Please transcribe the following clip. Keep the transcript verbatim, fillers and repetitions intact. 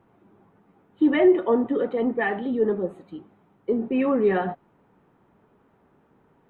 He went on to attend Bradley University in Peoria.